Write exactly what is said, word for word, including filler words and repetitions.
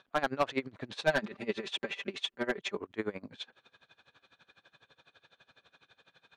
I am not even concerned in his especially spiritual doings.